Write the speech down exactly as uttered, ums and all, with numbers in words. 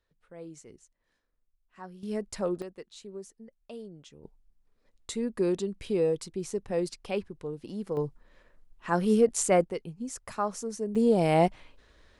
praises, how he had told her that she was an angel, too good and pure to be supposed capable of evil, how he had said that in his castles in the air